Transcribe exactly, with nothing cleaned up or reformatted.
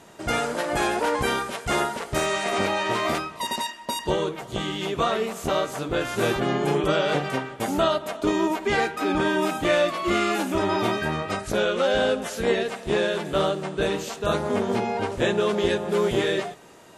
Podívej sa, sme sedule na tú peknú dedinu. V celém svete nandež takú, jenom jednu jedinu.